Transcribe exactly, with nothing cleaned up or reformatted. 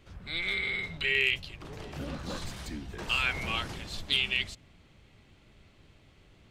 Mmm, bacon. Let's do this. I'm Marcus Phoenix.